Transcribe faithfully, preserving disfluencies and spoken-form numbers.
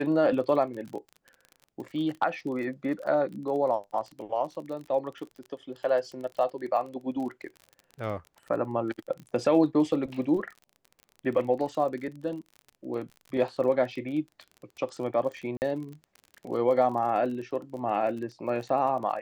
السنه اللي طالع من البق، وفي حشو بيبقى جوه العصب. العصب ده انت عمرك شفت الطفل خلع السنه بتاعته بيبقى عنده جذور كده. اه فلما التسوس بيوصل للجذور بيبقى الموضوع صعب جدا، وبيحصل وجع شديد، الشخص ما بيعرفش ينام، ووجع مع اقل شرب، مع اقل ميه ساقعه، مع